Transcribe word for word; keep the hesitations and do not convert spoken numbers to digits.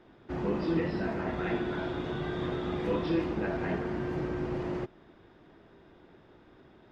ご通列車が参ります。ご注意ください。